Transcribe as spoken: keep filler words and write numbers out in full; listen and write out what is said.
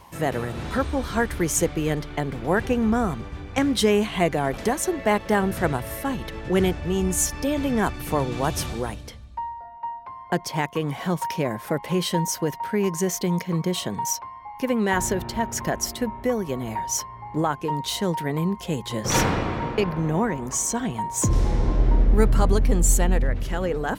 Veteran, Purple Heart recipient, and working mom, M J Hagar doesn't back down from a fight when it means standing up for what's right. Attacking healthcare for patients with pre-existing conditions, giving massive tax cuts to billionaires, locking children in cages, ignoring science. Republican Senator Kelly Loeffler